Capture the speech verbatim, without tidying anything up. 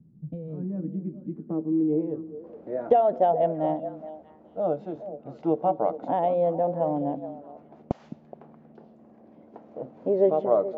Oh yeah, but you could you could pop them in your hand. Yeah. Don't tell him that. Oh, it's just it's little pop rocks. Uh, yeah, don't tell him that. He's a pop rocks.